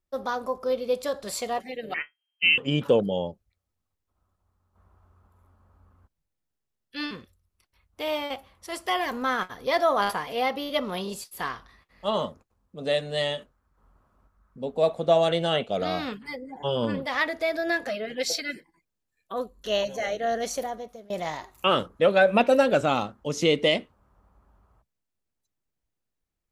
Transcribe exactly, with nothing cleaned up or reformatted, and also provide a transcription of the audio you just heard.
バンコク入りでちょっと調べるわ。いいと思うん。で、そしたらまあ、宿はさ、エアビーでもいいしさ、う。うん。もう全然、僕はこだわりないかうら。ん。で、でうんで、ある程度なんかいろいろ調べ、オッケー、じゃあいろいろ調べてみる。うん。了解。またなんかさ、教えて。